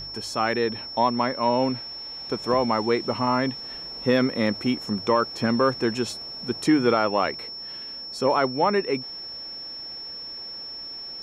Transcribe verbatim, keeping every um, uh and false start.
decided on my own to throw my weight behind him and Pete from Dark Timber. They're just the two that I like. So I wanted a